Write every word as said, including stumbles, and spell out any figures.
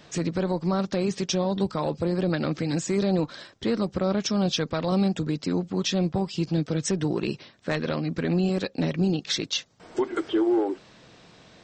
dvadeset prvog marta ističe odluka o privremenom finansiranju, prijedlog proračuna će parlamentu biti upućen po hitnoj proceduri. Federalni premijer Nermin Nikšić. Budžet je u ovom